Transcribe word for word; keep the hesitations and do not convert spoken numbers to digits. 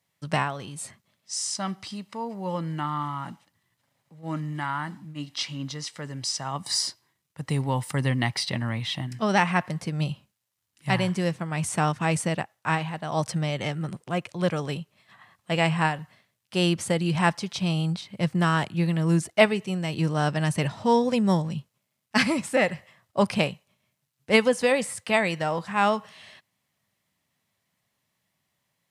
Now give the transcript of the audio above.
valleys. Some people will not will not make changes for themselves, but they will for their next generation. Oh, that happened to me. Yeah. I didn't do it for myself. I said I had an ultimatum, like literally. Like I had, Gabe said, you have to change. If not, you're going to lose everything that you love. And I said, holy moly. I said, okay. It was very scary though, how